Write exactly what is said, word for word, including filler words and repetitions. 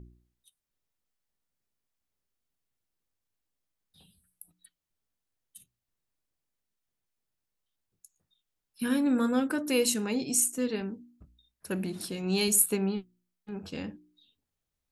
Yani Manavgat'ta yaşamayı isterim. Tabii ki. Niye istemeyeyim ki?